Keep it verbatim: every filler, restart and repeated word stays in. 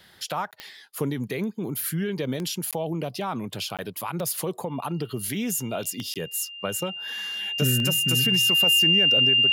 stark von dem Denken und Fühlen der Menschen vor hundert Jahren unterscheidet. Waren das vollkommen andere Wesen als ich jetzt, weißt du? Das, das, das finde ich so faszinierend an dem Begriff.